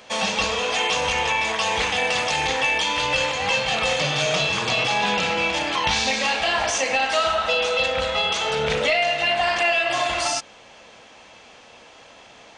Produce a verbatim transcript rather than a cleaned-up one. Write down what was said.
Me encanta ese gato.